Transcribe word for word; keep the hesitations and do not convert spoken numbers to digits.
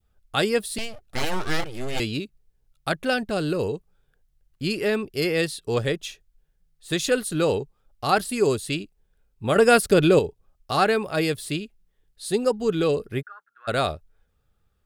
IFC IMR UAE, అట్లాంటాల్లో E M A S O H, Seychelles లో ఆర్సిఓసి, Madagascar లో ఆర్ఎంఐఎఫ్సి, Singapore లో రికాప్ ద్వారా